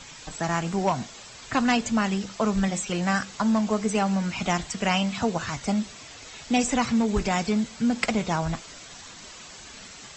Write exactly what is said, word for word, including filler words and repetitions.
أصراربوهم كم نايت مالي أروب ملسيلنا أمن جوجزياو من محدار تجراين حوحاتن نايس راح مودادن مكدداونا